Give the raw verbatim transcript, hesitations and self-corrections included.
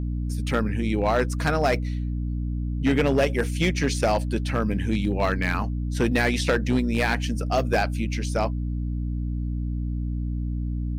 determine who you are. It's kind of like you're going to let your future self determine who you are now. So now you start doing the actions of that future self.